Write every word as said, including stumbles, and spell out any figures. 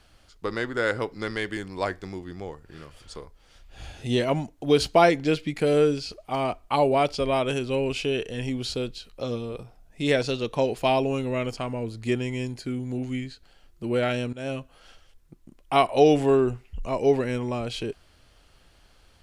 But maybe that helped them maybe like the movie more, you know. So yeah, I'm with Spike just because I I watched a lot of his old shit, and he was such uh he had such a cult following around the time I was getting into movies the way I am now. I over I overanalyze shit.